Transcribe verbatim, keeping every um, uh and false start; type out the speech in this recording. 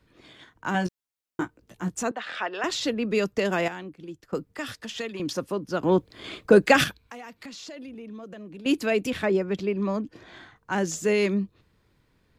אז הצד החלש שלי ביותר היה אנגלית. כל כך קשה לי עם שפות זרות. כל כך היה קשה לי ללמוד אנגלית, והייתי חייבת ללמוד. אז